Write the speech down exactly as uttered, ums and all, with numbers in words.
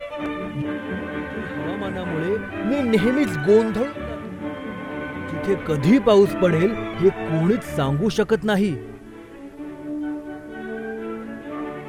हवामानामुळे मी नेहमीच गोंधळून जातो. तिथे कधी पाऊस पडेल हे कोणीच सांगू शकत नाही.